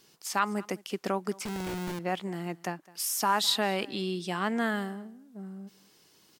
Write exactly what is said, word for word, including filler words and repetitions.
Самые такие трогательные, наверное, это Саша и Яна.